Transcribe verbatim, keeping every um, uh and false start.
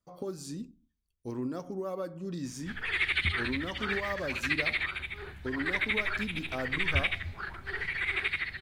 abakozi, olunaku lw'abajulizi, olunaku lw'abazira, olunaku lwa Eid Adhuha,